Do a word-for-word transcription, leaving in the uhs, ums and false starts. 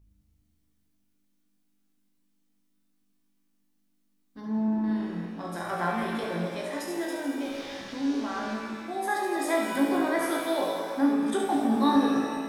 음, 맞아. 아, 나는 이게 만약에 사십년 사는 게 너무 많고, 사십년 살 이 정도만 했어도 난 무조건 건강하게